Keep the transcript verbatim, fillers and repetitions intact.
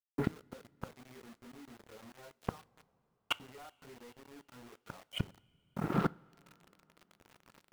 sugli altri regni anglosassoni.